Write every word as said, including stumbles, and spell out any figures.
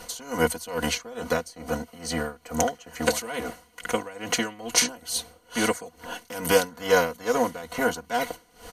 assume if it's already shredded, that's even easier to mulch if you that's want right. to. Go right into your mulch. Nice. Beautiful. And then the uh, the other one back here is a back